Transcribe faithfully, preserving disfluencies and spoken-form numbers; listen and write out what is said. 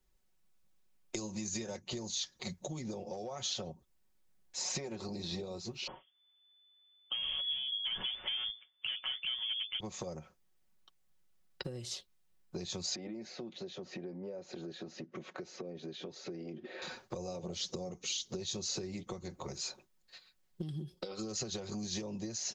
ele dizer àqueles que cuidam ou acham ser religiosos para fora. Pois. Deixam-se ir insultos, deixam-se ir ameaças, deixam-se ir provocações, deixam-se ir palavras torpes, deixam-se ir qualquer coisa. Uhum. Ou seja, a religião desse